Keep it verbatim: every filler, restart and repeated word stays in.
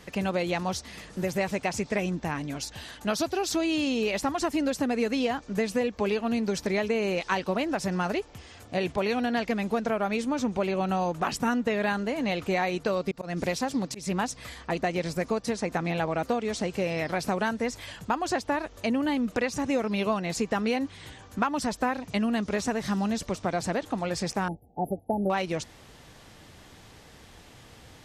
que no veíamos desde hace casi treinta años. Nosotros hoy estamos haciendo este mediodía desde el polígono industrial de Alcobendas, en Madrid. El polígono en el que me encuentro ahora mismo es un polígono bastante grande en el que hay todo tipo de empresas, muchísimas. Hay talleres de coches, hay también laboratorios, hay que restaurantes. Vamos a estar en una empresa de hormigones y también vamos a estar en una empresa de jamones, pues para saber cómo les está afectando a ellos.